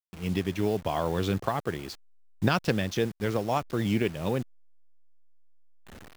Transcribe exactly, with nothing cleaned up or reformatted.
individual borrowers and properties. Not to mention, there's a lot for you to know. And